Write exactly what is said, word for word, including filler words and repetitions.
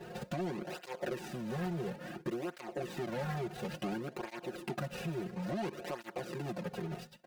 то, что россияне при этом усираются, что они против стукачей. Вот в чем непоследовательность.